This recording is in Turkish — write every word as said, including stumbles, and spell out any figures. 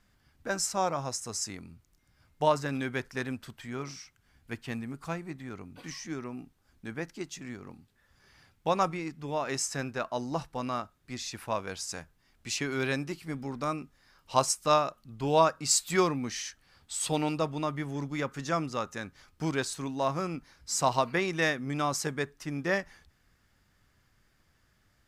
Ben Sara hastasıyım. Bazen nöbetlerim tutuyor ve kendimi kaybediyorum, düşüyorum, nöbet geçiriyorum. Bana bir dua etsen de Allah bana bir şifa verse. Bir şey öğrendik mi buradan? Hasta dua istiyormuş. Sonunda buna bir vurgu yapacağım zaten. Bu Resulullah'ın sahabeyle münasebetinde